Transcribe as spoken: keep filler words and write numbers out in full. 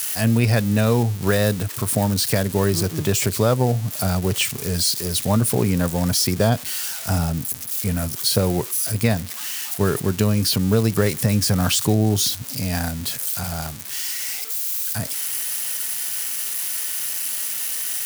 And we had no red performance categories mm-hmm. at the district level, uh, which is, is wonderful. You never want to see that. Um, you know, so again, we're, we're doing some really great things in our schools, and um, I,